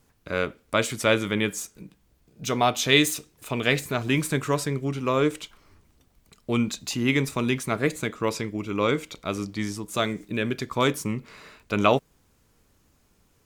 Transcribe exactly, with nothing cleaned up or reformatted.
Äh, beispielsweise, wenn jetzt Ja'Marr Chase von rechts nach links eine Crossing-Route läuft und T. Higgins von links nach rechts eine Crossing-Route läuft, also die sich sozusagen in der Mitte kreuzen, dann laufen